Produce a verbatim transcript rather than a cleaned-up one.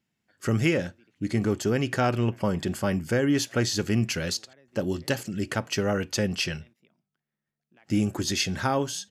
From here, we can go to any cardinal point and find various places of interest that will definitely capture our attention. The Inquisition House,